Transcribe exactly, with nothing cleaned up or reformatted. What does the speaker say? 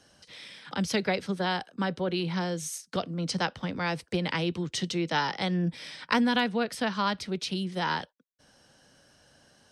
I'm so grateful that my body has gotten me to that point where I've been able to do that and and that I've worked so hard to achieve that.